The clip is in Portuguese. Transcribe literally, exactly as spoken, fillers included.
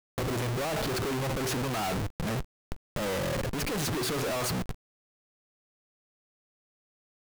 por exemplo, ah, que as coisas vão aparecer do nada, né? É, por isso que as pessoas, elas